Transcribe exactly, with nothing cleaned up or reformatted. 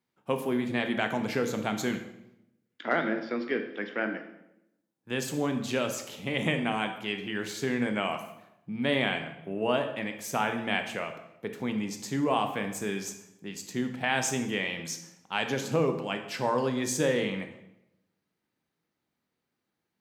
hopefully we can have you back on the show sometime soon. All right, man. Sounds good. Thanks for having me. This one just cannot get here soon enough. Man, what an exciting matchup between these two offenses, these two passing games. I just hope, like Charlie is saying,